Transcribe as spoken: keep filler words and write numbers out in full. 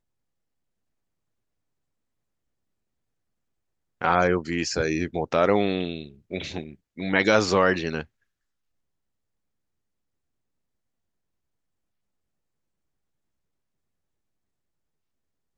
Ah, eu vi isso aí. Montaram um, um, um Megazord, né?